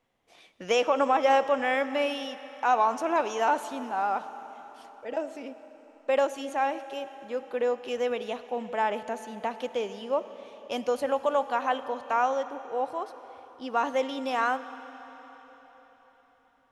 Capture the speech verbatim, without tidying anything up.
Dejo nomás ya de ponerme y avanzo la vida sin nada. Pero sí. Pero sí, ¿sabes qué? Yo creo que deberías comprar estas cintas que te digo. Entonces lo colocas al costado de tus ojos y vas delineando